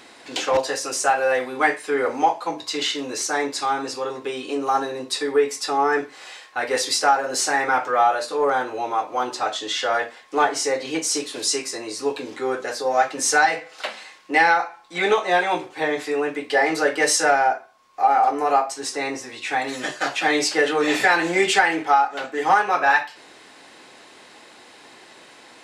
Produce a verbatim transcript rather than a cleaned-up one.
control test on Saturday. We went through a mock competition the same time as what it'll be in London in two weeks time. I guess we started on the same apparatus, all around warm up, one touch and show. And like you said, you hit six from six and he's looking good, that's all I can say. Now, you're not the only one preparing for the Olympic Games. I guess uh, I, I'm not up to the standards of your training training schedule, and you found a new training partner behind my back.